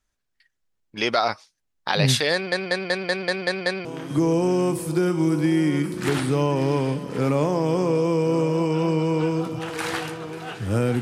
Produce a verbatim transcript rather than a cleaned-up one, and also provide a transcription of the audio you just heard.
ليه بقى؟ مم. علشان گفته بودی به ظاهرا هر